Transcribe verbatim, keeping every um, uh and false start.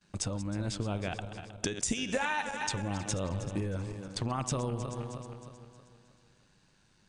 Toronto, man, that's who I got. The T-Dot? Toronto, yeah. Toronto.